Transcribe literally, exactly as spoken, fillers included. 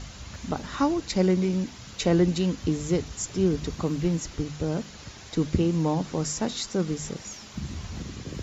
But how challenging challenging is it still to convince people to pay more for such services?